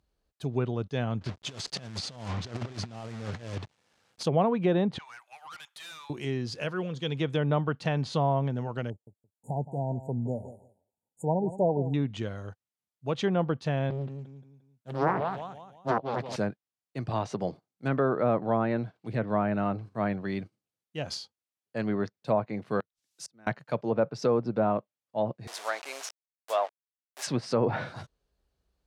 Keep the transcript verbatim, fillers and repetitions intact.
to whittle it down to just ten songs. Everybody's nodding their head. So why don't we get into it? What we're going to do is everyone's going to give their number ten song, and then we're going to count down from there. So why don't we start with you, Jer? What's your number ten? And why? Like said, impossible. Remember uh, Ryan? We had Ryan on, Ryan Reed. Yes. And we were talking for smack a couple of episodes about all his rankings. Well, this was so...